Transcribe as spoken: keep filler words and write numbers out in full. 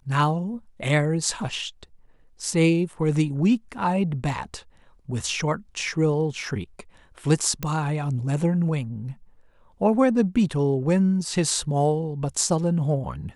Now air is hushed, save where the weak-eyed bat, with short shrill shriek, flits by on leathern wing, or where the beetle winds his small but sullen horn